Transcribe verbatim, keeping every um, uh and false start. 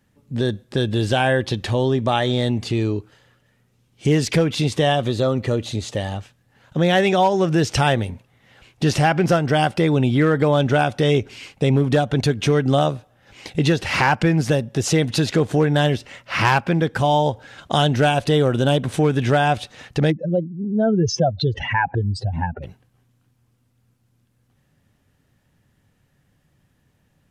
the the desire to totally buy into his coaching staff, his own coaching staff. I mean, I think all of this timing just happens on draft day, when a year ago on draft day, they moved up and took Jordan Love. It just happens that the San Francisco forty-niners happened to call on draft day or the night before the draft to make, like, none of this stuff just happens to happen.